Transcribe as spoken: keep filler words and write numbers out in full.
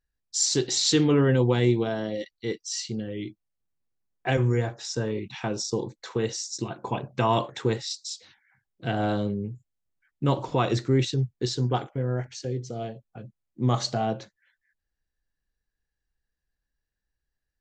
s- similar in a way where it's, you know, every episode has sort of twists, like quite dark twists. Um, not quite as gruesome as some Black Mirror episodes, I, I must add.